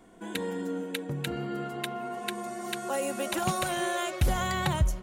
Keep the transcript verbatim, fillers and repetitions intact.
Why you be doing